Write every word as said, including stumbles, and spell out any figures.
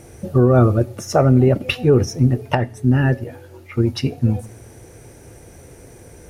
Ravet suddenly appears and attacks Nadia, Richie and